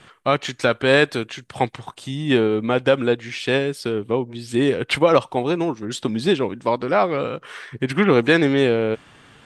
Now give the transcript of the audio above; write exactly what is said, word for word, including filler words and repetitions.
Ah, tu te la pètes, tu te prends pour qui? euh, Madame la Duchesse, euh, va au musée. euh, Tu vois, alors qu'en vrai, non, je veux juste au musée, j'ai envie de voir de l'art. euh. Et du coup, j'aurais bien aimé. euh,